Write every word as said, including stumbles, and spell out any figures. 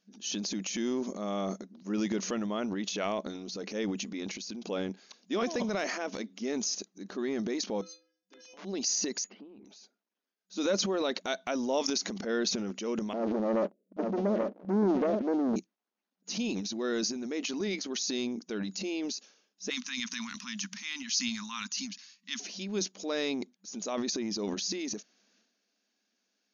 Shin-Soo Choo, uh, a really good friend of mine, reached out and was like, hey, would you be interested in playing? The only oh. thing that I have against the Korean baseball is there's only six teams. So that's where, like, I, I love this comparison of Joe DiMaggio. That many teams, whereas in the major leagues, we're seeing thirty teams. Same thing if they went and played Japan, you're seeing a lot of teams. If he was playing, since obviously he's overseas, if